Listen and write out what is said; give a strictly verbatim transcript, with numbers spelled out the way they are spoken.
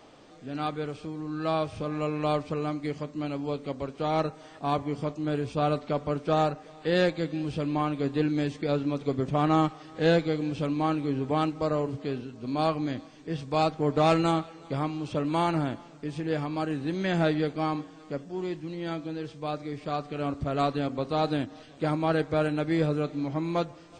जनाब रसूलुल्लाह सल्लल्लाहु अलैहि वसल्लम की खत्म नबुव्वत का प्रचार, आपकी खत्म रिसालत का प्रचार, एक एक मुसलमान के दिल में इसकी अजमत को बिठाना, एक एक मुसलमान की जुबान पर और उसके दिमाग में इस बात को डालना कि हम मुसलमान हैं, इसलिए हमारी जिम्मे है ये काम कि पूरी दुनिया के अंदर इस बात की इशाअत करें और फैला दें और बता दें कि हमारे प्यारे नबी हजरत मोहम्मद